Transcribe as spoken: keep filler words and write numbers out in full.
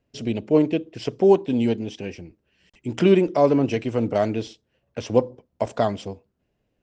has been appointed to support the new administration, including Alderman Jackie van Brandes as Whip of Council.